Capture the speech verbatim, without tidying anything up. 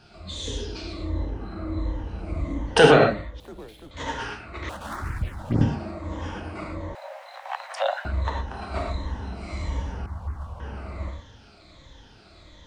这块人，